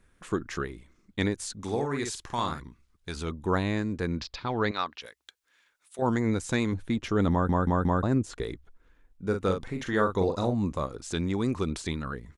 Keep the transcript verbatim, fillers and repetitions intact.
Fruit tree, in its glorious prime, is a grand and towering object, forming the same feature in a mar mar mar mar landscape that the patriarchal elm does in New England scenery.